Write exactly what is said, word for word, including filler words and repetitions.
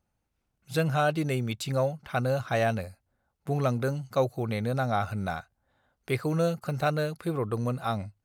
जोंहा दिनै मिथिङाव थानो हायानो, बुंलांदों गावखौ नेनो नाङा होन्ना, बेखौनो खोन्थानो फैब्रबदोंमोन आं।